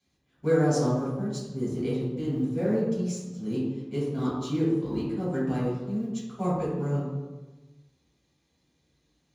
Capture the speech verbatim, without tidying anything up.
whereas on her first visit it had been very decently, if not cheerfully, covered by a huge carpet rug.